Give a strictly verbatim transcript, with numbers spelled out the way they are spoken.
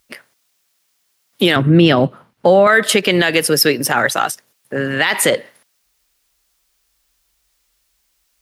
you know, meal, or chicken nuggets with sweet and sour sauce. That's it.